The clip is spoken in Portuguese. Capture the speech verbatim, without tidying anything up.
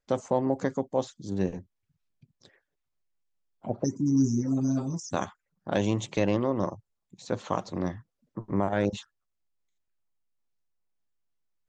certa forma, o que é que eu posso dizer? A tecnologia ela vai avançar, a gente querendo ou não. Isso é fato, né? Mas